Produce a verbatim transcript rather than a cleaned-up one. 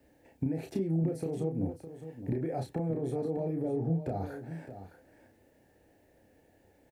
Nechtějí vůbec rozhodnout. Kdyby aspoň rozhodovali ve lhůtách.